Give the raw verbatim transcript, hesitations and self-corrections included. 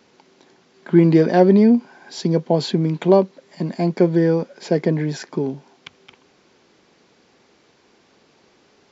Greendale Avenue Singapore Swimming Club and Anchorvale Secondary School